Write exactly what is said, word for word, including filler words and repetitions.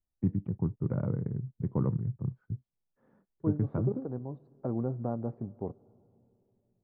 típica cultura de, de Colombia. Entonces, creo Pues que nosotros salsa. tenemos algunas bandas importantes.